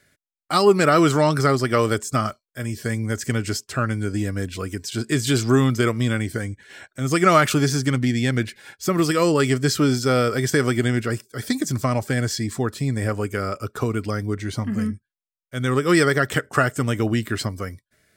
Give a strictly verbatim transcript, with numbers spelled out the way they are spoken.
I'll admit I was wrong because I was like, oh, that's not anything that's going to just turn into the image. Like it's just, it's just runes. They don't mean anything. And it's like, no, actually this is going to be the image. Somebody was like, oh, like if this was, uh, I guess they have like an image. I, I think it's in Final Fantasy fourteen. They have like a, a coded language or something. Mm-hmm. And they were like, oh yeah, that got kept cracked in like a week or something.